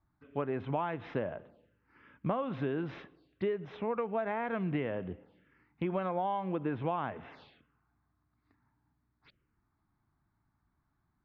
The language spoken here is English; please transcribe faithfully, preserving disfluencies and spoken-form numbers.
what his wife said. Moses did sort of what Adam did. He went along with his wife.